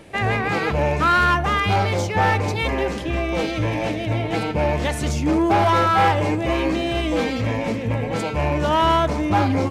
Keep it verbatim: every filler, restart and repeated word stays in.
I wish your tender kiss, just as you are in me, loving you.